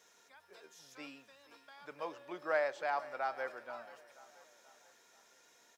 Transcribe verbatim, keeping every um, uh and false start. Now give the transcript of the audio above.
the, the most bluegrass album that I've ever done.